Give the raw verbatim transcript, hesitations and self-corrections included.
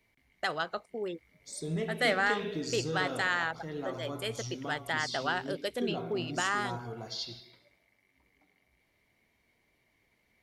แต่ว่าก็คุยCe n'est เข้าใจque ว่าปิด quelques วาจา heures แบบ après ส่วนใหญ่ la เจ๊ voix จะปิด วา d'Yuma จา แต่ว่า เออ ก็ déchirée จะ que มี la คุย police บ้าง l'a relâché.